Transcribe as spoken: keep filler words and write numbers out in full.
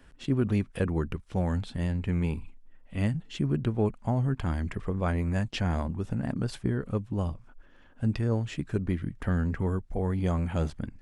She would leave Edward to Florence and to me, and she would devote all her time to providing that child with an atmosphere of love until she could be returned to her poor young husband.